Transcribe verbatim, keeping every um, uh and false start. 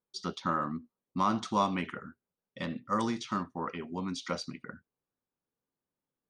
the term "mantua maker", an early term for a women's dressmaker.